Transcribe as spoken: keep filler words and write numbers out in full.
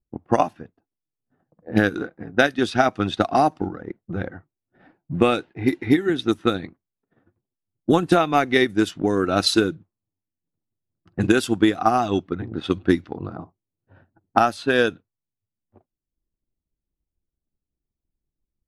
for profit. Uh, that just happens to operate there. But he, here is the thing. One time I gave this word, I said, and this will be eye-opening to some people now. I said,